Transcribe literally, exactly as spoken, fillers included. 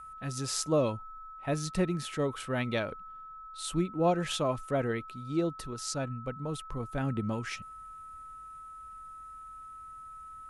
as the slow, hesitating strokes rang out, Sweetwater saw Frederick yield to a sudden but most profound emotion.